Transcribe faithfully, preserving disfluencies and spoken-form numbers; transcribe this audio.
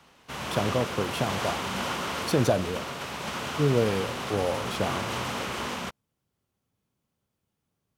想一个回向法，现在没有，因为我想